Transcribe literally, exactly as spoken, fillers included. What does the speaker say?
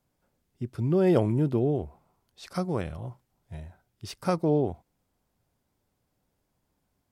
이 분노의 역류도 시카고예요. 예. 이 시카고